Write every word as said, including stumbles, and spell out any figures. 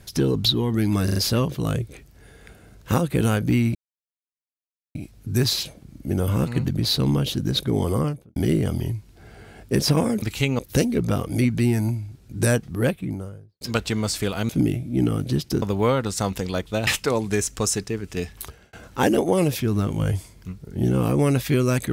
still absorbing myself, like, how could I be this, you know, how mm-hmm. could there be so much of this going on for me? I mean, it's hard the king to think about me being that recognized. But you must feel I'm for me, you know, just to, the word or something like that, all this positivity. I don't want to feel that way. Mm. You know, I want to feel like a